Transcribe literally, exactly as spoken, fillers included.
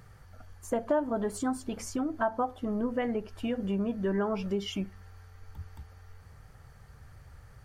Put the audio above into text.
Cette œuvre de science-fiction apporte une nouvelle lecture du mythe de l'ange déchu.